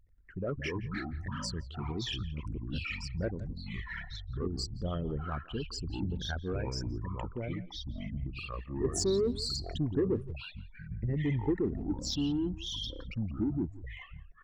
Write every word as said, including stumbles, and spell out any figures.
production and circulation of the precious metals, those darling objects of human avarice and enterprise. It serves to vivify and invigorate. It serves to vivify